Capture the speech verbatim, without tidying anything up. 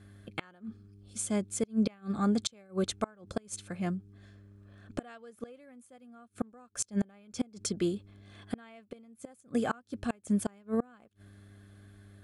Adam," he said, sitting down on the chair which Bartle placed for him. "But I was later in setting off from Broxton than I intended to be, and I have been incessantly occupied since I have arrived.